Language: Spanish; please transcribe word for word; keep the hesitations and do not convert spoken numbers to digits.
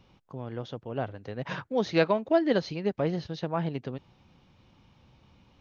Como el oso polar, ¿entendés? Música, ¿con cuál de los siguientes países se usa más el instrumento?